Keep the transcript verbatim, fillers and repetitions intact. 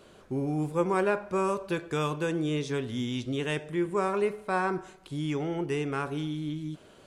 Ouvre-moi la porte, cordonnier joli, je n'irai plus voir les femmes qui ont des maris.